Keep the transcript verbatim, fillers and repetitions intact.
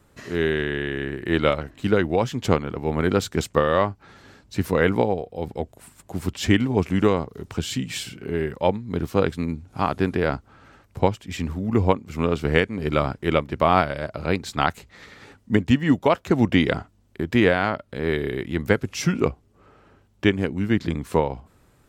øh, eller kilder i Washington, eller hvor man ellers skal spørge til for alvor og, og kunne fortælle vores lyttere præcis øh, om Mette Frederiksen har den der post i sin hulehånd, hvis hun ellers vil have den, eller, eller om det bare er ren snak. Men det vi jo godt kan vurdere, det er, øh, jamen, hvad betyder den her udvikling for